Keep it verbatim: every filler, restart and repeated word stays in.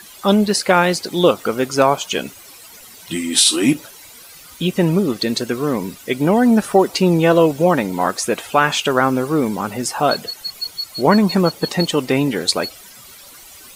undisguised look of exhaustion. "Do you sleep?" Ethan moved into the room, ignoring the fourteen yellow warning marks that flashed around the room on his H U D, warning him of potential dangers like